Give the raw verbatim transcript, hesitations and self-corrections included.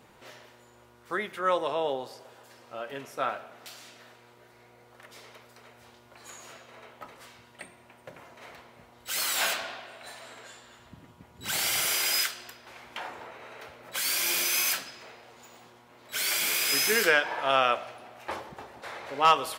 pre-drill the holes uh, inside. We do that, uh, a lot of the